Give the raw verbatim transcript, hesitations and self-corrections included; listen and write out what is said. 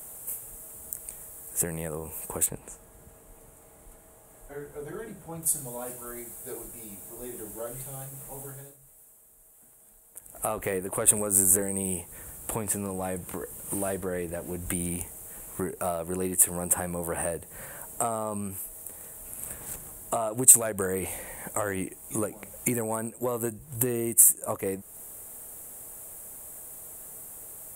Is there any other questions? Are, are there any points in the library that would be related to runtime overhead? Okay, the question was, is there any points in the libra library that would be re uh, related to runtime overhead? Um, uh, which library are you, either like, one. either one? Well, the, the, it's, okay.